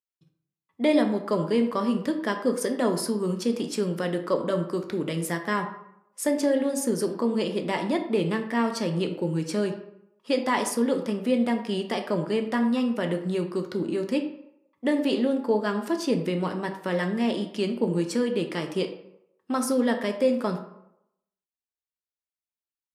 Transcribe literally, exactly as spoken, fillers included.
Đây là một cổng game có hình thức cá cược dẫn đầu xu hướng trên thị trường và được cộng đồng cược thủ đánh giá cao. Sân chơi luôn sử dụng công nghệ hiện đại nhất để nâng cao trải nghiệm của người chơi. Hiện tại số lượng thành viên đăng ký tại cổng game tăng nhanh và được nhiều cược thủ yêu thích. Đơn vị luôn cố gắng phát triển về mọi mặt và lắng nghe ý kiến của người chơi để cải thiện. Mặc dù là cái tên còn